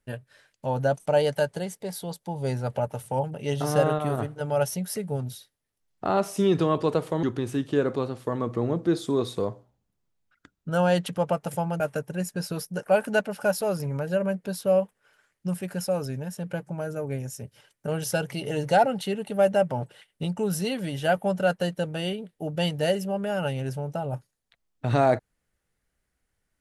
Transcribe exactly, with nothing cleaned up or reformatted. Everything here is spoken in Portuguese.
É. Ó, dá pra ir até três pessoas por vez na plataforma e eles disseram que o vídeo Ah, demora cinco segundos. ah, sim, então é uma plataforma. Eu pensei que era plataforma para uma pessoa só. Não é tipo a plataforma dá até três pessoas. Dá- Claro que dá pra ficar sozinho, mas geralmente o pessoal não fica sozinho, né? Sempre é com mais alguém assim. Então eles disseram que eles garantiram que vai dar bom. Inclusive, já contratei também o Ben dez e o Homem-Aranha, eles vão estar lá. Ah,